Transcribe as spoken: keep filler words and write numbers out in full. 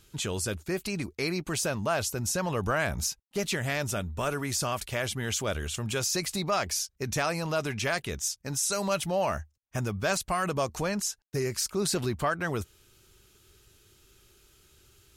at fifty to eighty percent less than similar brands. Get your hands on buttery soft cashmere sweaters from just sixty bucks, Italian leather jackets, and so much more. And the best part about Quince, they exclusively partner with